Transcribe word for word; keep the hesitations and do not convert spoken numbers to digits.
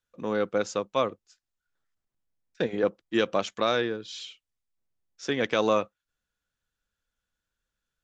Não ia para essa parte. Sim, ia, ia para as praias. Sim, aquela.